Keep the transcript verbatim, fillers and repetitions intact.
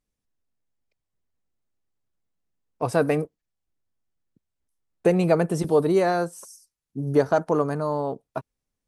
O sea, ten- técnicamente sí podrías viajar por lo menos